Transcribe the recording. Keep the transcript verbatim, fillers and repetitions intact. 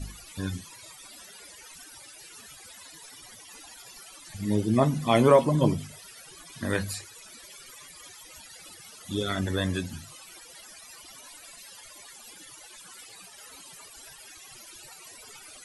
Evet. O zaman Aynur ablam olur. Evet. Yani bence de.